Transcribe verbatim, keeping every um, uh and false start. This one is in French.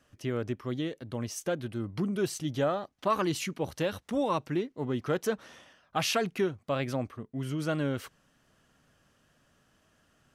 été déployé dans les stades de Bundesliga par les supporters pour appeler au boycott. À Schalke, par exemple, où Susanne